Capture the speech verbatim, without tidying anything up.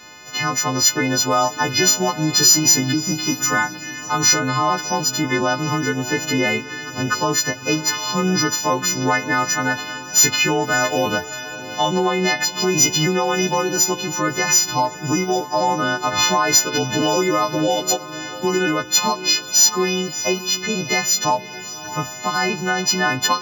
Counts on the screen as well. I just want you to see so you can keep track. I'm showing hard quantity of eleven fifty-eight and close to eight hundred folks right now trying to secure their order. On the way next, please, if you know anybody that's looking for a desktop, we will honor a price that will blow you out the water. We're going to do a touch screen H P desktop for five ninety-nine.